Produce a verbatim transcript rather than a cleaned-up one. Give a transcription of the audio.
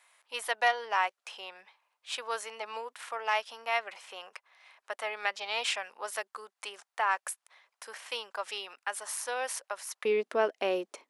Isabel liked him. She was in the mood for liking everything, but her imagination was a good deal taxed to think of him as a source of spiritual aid.